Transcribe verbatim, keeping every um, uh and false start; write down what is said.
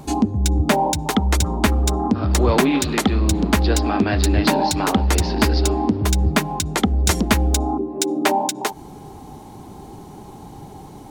Uh, well, we usually do Just My Imagination and Smiling Faces as well.